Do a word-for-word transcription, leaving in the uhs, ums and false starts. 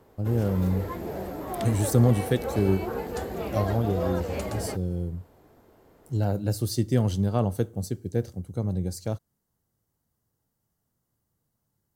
Parler, hem, justement du fait qu'avant il y avait je pense, heu, la la société en général en fait pensait peut-être, en tout cas à Madagascar